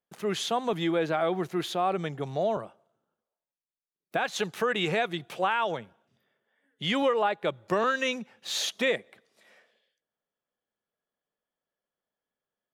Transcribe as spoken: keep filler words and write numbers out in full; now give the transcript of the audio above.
through some of you as I overthrew Sodom and Gomorrah. That's some pretty heavy plowing. You were like a burning stick.